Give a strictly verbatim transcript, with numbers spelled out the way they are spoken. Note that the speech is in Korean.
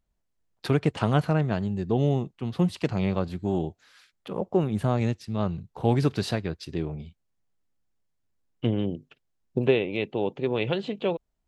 저렇게 당할 사람이 아닌데 너무 좀 손쉽게 당해가지고 조금 이상하긴 했지만 거기서부터 시작이었지, 내용이. 음. 근데 이게 또 어떻게 보면 현실적으로